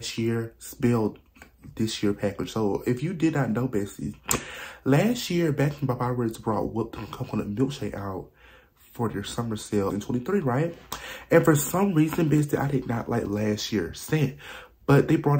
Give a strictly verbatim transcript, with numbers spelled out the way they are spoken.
This year spilled this year package. So if you did not know, besties, last year Bath and Body Works brought whipped coconut milkshake out for their summer sale in twenty-three, right? And for some reason, bestie, I did not like last year's scent, but they brought